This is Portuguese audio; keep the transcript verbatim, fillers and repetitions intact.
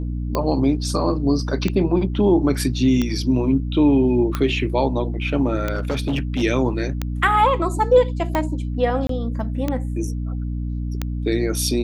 Normalmente são as músicas. Aqui tem muito, como é que se diz? Muito festival, não, como é que chama? Festa de peão, né? Ah, é? Não sabia que tinha festa de peão em Campinas. Tem, assim,